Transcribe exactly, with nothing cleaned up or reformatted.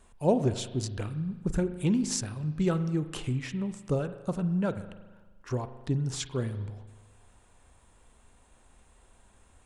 All this was done without any sound beyond the occasional thud of a nugget dropped in the scramble.